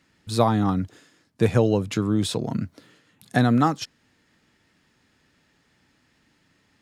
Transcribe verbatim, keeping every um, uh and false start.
Zion, the hill of Jerusalem. And I'm not sure